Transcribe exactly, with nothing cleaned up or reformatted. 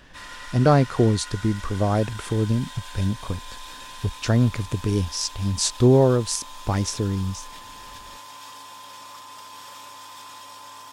And I caused to be provided for them a banquet, with drink of the best, and store of spiceries.